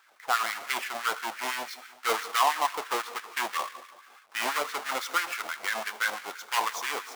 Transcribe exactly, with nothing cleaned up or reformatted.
carrying Haitian refugees goes down off the coast of Cuba. The U S administration again defends its policy of